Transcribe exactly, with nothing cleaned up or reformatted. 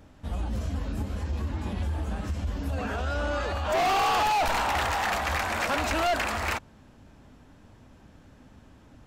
คำเชิญ